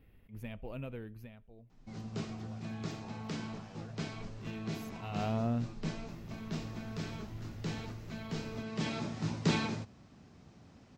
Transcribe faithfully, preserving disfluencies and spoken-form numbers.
example, another example is uh,